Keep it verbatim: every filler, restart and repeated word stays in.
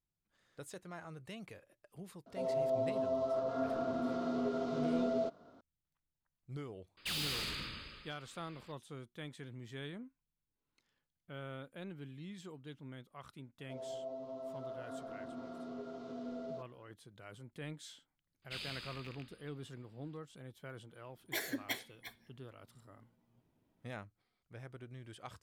Dat zette mij aan het denken. Hoeveel tanks heeft Nederland? Nul. Nul. Nul. Ja, er staan nog wat uh, tanks in het museum. Uh, en we leasen op dit moment achttien tanks van de Duitse krijgsmacht. We hadden ooit duizend tanks. En uiteindelijk hadden we er rond de eeuwwisseling nog honderd. En in tweeduizend elf is de laatste de deur uitgegaan. Ja, we hebben er nu dus achttien.